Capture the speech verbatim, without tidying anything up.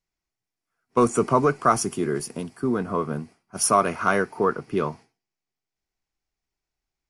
Both the public prosecutors and Kouwenhoven have sought a higher court appeal.